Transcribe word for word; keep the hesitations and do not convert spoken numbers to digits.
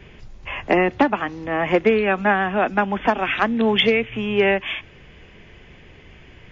طبعا هذا ما ما مصرح عنه، جاء في